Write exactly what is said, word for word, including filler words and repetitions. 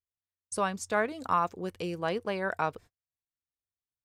So I'm starting off with a light layer of